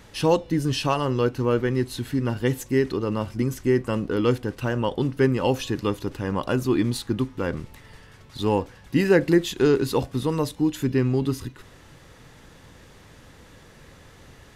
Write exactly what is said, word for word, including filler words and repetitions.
Schaut diesen Schal an, Leute, weil wenn ihr zu viel nach rechts geht oder nach links geht, dann äh, läuft der Timer. Und wenn ihr aufsteht, läuft der Timer. Also ihr müsst geduckt bleiben. So, dieser Glitch äh, ist auch besonders gut für den Modus